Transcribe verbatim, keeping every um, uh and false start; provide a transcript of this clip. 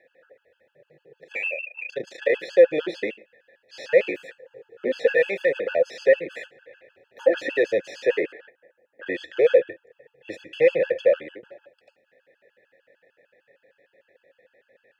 Safe, said Lucy. Safe? Who said anything about safe? Of course it isn't safe. It is good. It's the king, I tell you.